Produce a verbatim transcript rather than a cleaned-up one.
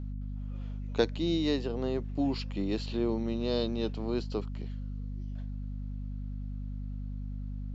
какие ядерные пушки если у меня нет выставки